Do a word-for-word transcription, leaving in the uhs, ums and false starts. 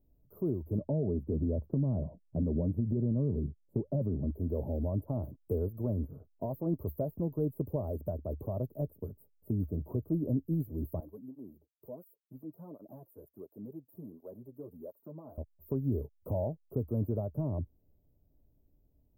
Crew can always go the extra mile, and the ones who get in early so everyone can go home on time. There's Grainger, offering professional-grade supplies backed by product experts so you can quickly and easily find what you need. Plus, you can count on access to a committed team ready to go the extra mile for you. Call, click Grainger dot com,